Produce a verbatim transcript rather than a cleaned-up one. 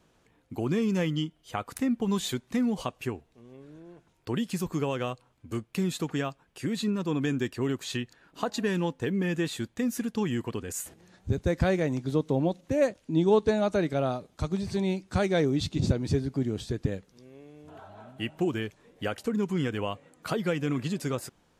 ごねん以内にひゃくてんぽの出店を発表。鳥貴族側が物件取得や求人などの面で協力し、八兵衛の店名で出店するということです。絶対海外に行くぞと思ってに号店あたりから確実に海外を意識した店作りをしてて、一方で焼き鳥の分野では海外での技術が